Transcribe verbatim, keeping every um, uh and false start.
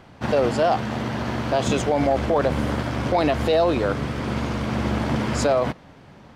those up. That's just one more point of, point of failure. So